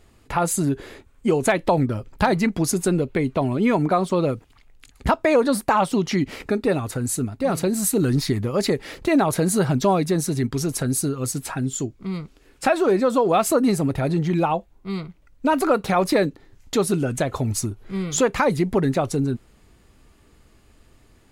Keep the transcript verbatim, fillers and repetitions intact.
它是有在动的，它已经不是真的被动了。因为我们刚刚说的，它背后就是大数据跟电脑程式嘛，电脑程式是人写的，而且电脑程式很重要一件事情不是程式，而是参数。嗯，参数也就是说我要设定什么条件去捞，嗯，那这个条件就是人在控制，嗯，所以它已经不能叫真正。